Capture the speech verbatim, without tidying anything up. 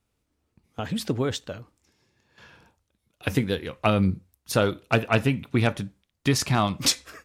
Uh, who's the worst, though? I think that... Um, so I, I think we have to discount